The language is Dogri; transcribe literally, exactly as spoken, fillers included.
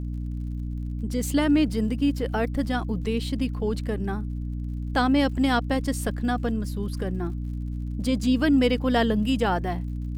जिसलै में जिंदगी च अर्थ जां उद्देश दी खोज करनां तां में अपने आपै च सखनापन मसूस करनां जे जीवन मेरे कोला लंघी जा दा ऐ।